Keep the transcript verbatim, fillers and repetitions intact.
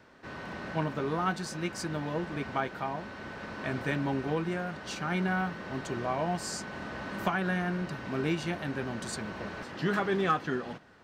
One of the largest lakes in the world, Lake Baikal, and then Mongolia, China, onto Laos, Thailand, Malaysia, and then onto Singapore. Do you have any other